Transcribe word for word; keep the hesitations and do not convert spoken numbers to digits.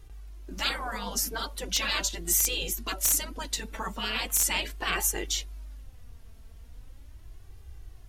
Their role is not to judge the deceased, but simply to provide safe passage.